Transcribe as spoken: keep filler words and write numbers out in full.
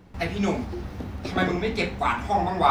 ไอพี่หนุ่มทำไมมึงไม่เก็บกวาดห้องบ้างวะ